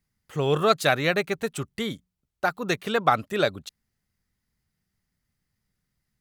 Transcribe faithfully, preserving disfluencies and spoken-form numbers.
ଫ୍ଲୋର୍‌ର ଚାରିଆଡ଼େ କେତେ ଚୁଟି, ତା'କୁ ଦେଖିଲେ ବାନ୍ତି ଲାଗୁଚି ।